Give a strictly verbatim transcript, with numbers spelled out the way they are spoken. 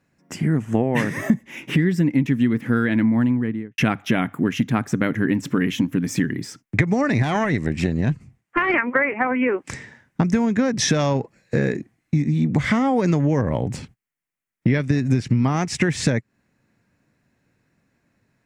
Dear Lord. Here's an interview with her and a morning radio shock jock where she talks about her inspiration for the series. Good morning. How are you, Virginia? Hi, I'm great. How are you? I'm doing good. So uh, you, you, how in the world you have the, this monster sex